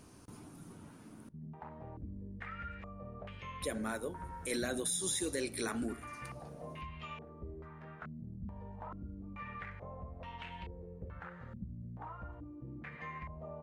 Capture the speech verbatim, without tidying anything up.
Llamado el lado sucio del glamour.